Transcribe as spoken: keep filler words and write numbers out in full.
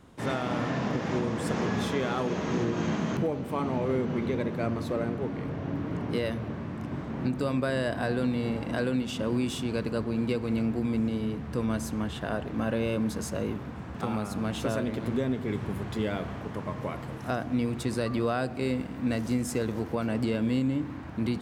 za kukusababishia au kuwa mfano wa wewe kuingia katika masuala ya ngumi? Yeah. Mtu ambaye alioni alionishawishi katika kuingia kwenye ngumi ni Thomas Mashari, marehemu sasa hivi. Thomas ah, Mashari. Sasa ni kitu gani kilikuvutia kutoka kwake? Ah, ni uchezaji wake na jinsi alivyokuwa anajiamini ndicho